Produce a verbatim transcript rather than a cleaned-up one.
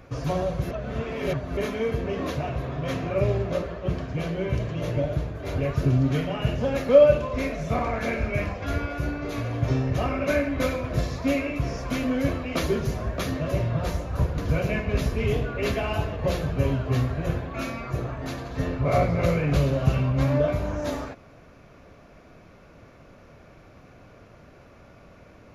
Gemütlichkeit, mit Ruhe und Gemütlichkeit lässt du den Alltag und die Sorgen weg. Und wenn du stets gemütlich bist, dann nimmt es dir egal von welchem Fleck. Was soll ich nur anders?